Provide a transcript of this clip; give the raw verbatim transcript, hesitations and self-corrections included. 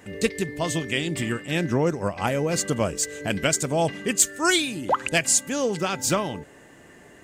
addictive puzzle game to your Android or iOS device. And best of all, it's free! That's Spill dot zone.